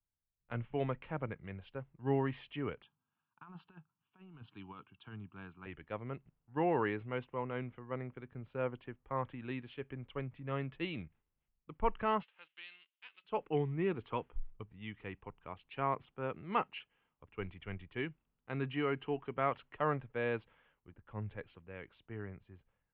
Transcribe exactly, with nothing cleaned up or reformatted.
and former Cabinet Minister Rory Stewart. Alistair famously worked with Tony Blair's Labour government. Rory is most well known for running for the Conservative Party leadership in twenty nineteen. The podcast has been at the top or near the top of the U K podcast charts for much of twenty twenty-two, and the duo talk about current affairs with the context of their experiences